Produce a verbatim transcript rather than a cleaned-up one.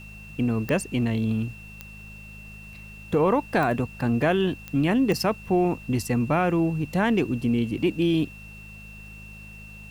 e nogas e nayi to o rokka dokkal ngal nyalnde sappo Desembaru hitande ujineje ɗiɗi